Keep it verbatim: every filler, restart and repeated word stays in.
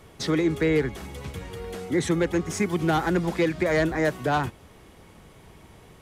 visually impaired. Yung sumet ng tisibod na, ano bukelti ayan ayat da.